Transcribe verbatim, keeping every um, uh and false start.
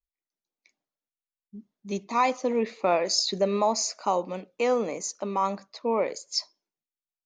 The title refers to the most common illness among tourists.